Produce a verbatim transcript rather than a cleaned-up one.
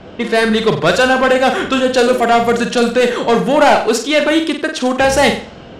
Family को बचाना पड़ेगा। तो चलो फटाफट से चलते। और वो रहा उसकी यार भाई कितना छोटा सा है,